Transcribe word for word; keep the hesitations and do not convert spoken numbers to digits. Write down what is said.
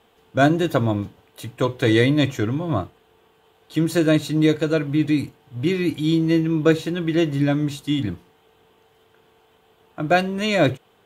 Ben de tamam TikTok'ta yayın açıyorum ama kimseden şimdiye kadar bir, bir iğnenin başını bile dilenmiş değilim. Ben neyi açıyorum?